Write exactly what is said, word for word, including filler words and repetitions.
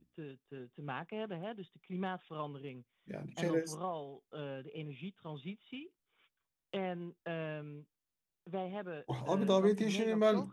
te, te, te maken hebben. Hè? Dus de klimaatverandering ja, en dan vooral uh, de energietransitie. En um, wij hebben... Uh,